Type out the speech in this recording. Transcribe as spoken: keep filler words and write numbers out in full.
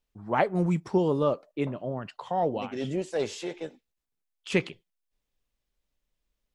right when we pull up in the orange car wash. Nigga, did you say chicken? Chicken.